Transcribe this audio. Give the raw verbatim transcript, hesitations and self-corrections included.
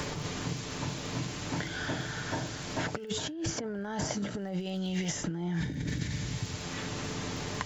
включи семнадцать мгновений весны.